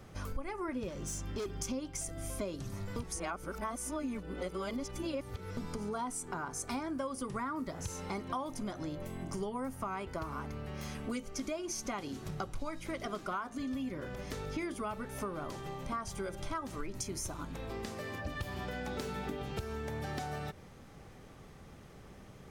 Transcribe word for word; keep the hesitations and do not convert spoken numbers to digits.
Whatever it is, it takes faith. Bless us and those around us, and ultimately glorify God. With today's study, A Portrait of a Godly Leader, here's Robert Furrow, pastor of Calvary, Tucson.